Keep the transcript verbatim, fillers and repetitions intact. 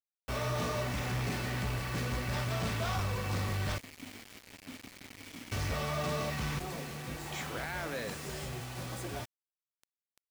Travis.